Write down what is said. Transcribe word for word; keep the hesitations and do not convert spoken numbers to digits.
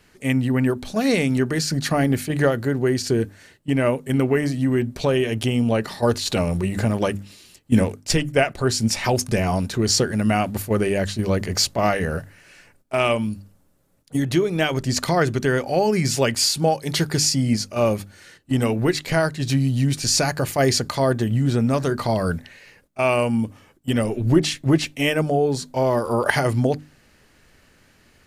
And you, when you're playing, you're basically trying to figure out good ways to, you know, in the ways that you would play a game like Hearthstone, where you kind of like, you know, take that person's health down to a certain amount before they actually like expire. Um, you're doing that with these cards, but there are all these like small intricacies of, you know, which characters do you use to sacrifice a card to use another card? Um, you know, which which animals are or have multiple